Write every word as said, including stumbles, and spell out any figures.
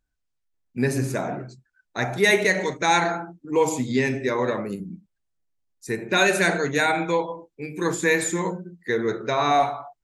necesarias. Aquí hay que acotar lo siguiente ahora mismo. Se está desarrollando un proceso que lo está